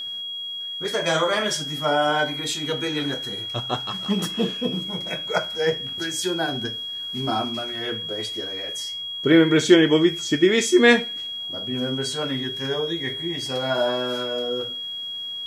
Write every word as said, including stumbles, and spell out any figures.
Questa, caro Remes, ti fa ricrescere i capelli anche a te. Guarda, è impressionante. Mamma mia, che bestia, ragazzi. Prime impressioni positivissime? La prima impressione che te devo dire che qui sarà